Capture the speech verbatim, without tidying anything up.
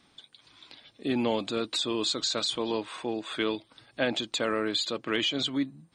In order to successfully fulfill anti-terrorist operations, we